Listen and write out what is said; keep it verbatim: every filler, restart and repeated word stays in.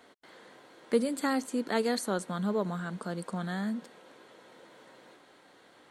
بدین ترتیب اگر سازمانها با ما همکاری کنند